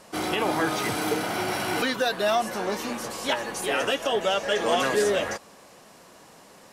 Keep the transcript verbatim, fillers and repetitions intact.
It'll hurt you. Leave that down to listen? Yeah, yeah, they fold up, they lock. Yeah.